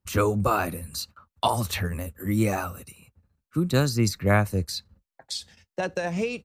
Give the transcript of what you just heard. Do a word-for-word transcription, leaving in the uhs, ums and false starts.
Joe Biden's alternate reality. Who does these graphics? That the hate